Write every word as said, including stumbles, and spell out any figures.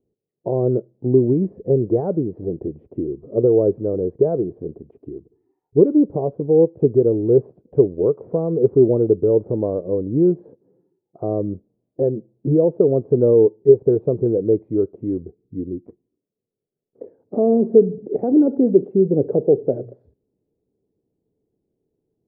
on Luis and Gabby's vintage cube, otherwise known as Gabby's vintage cube. Would it be possible to get a list to work from if we wanted to build from our own use? Um, and he also wants to know if there's something that makes your cube unique. Uh, so haven't updated the cube in a couple sets.